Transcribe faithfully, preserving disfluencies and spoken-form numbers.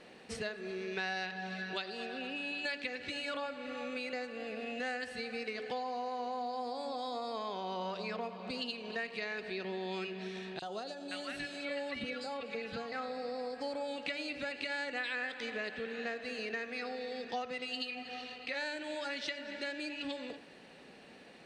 مسمى وإن كثيرا من الناس بلقاء ربهم لكافرون أولم يسيروا في الأرض فينظروا كيف كان عاقبة الذين من قبلهم كانوا أشد منهم